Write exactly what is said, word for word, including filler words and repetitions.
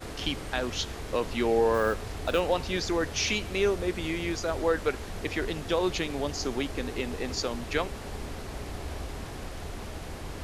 keep out of your, I don't want to use the word cheat meal, maybe you use that word, but if you're indulging once a week in, in, in some junk